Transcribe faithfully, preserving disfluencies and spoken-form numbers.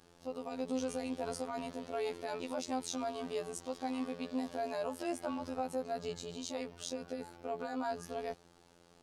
pod uwagę duże zainteresowanie tym projektem i właśnie otrzymaniem wiedzy, spotkaniem wybitnych trenerów. To jest ta motywacja dla dzieci. Dzisiaj przy tych problemach zdrowia